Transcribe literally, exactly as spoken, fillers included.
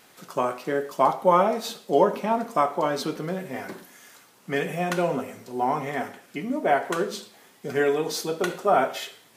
the clock here clockwise or counterclockwise with the minute hand. Minute hand only, the long hand. You can go backwards. You'll hear a little slip of the clutch.